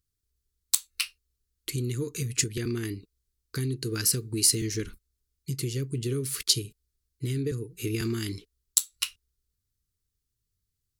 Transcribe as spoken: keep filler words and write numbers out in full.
Twineho ebicu by'amaani kandi nitubaasa kugwisa enjura. Nitwijja kugira obufukye n'embeho eby'amaani.